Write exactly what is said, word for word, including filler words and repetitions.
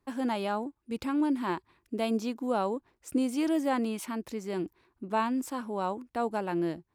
होनायाव, बिथांमोनहा दाइनजिगुआव स्निजिरोजानि सान्थ्रिजों बान चाअ'आव दावगालाङो।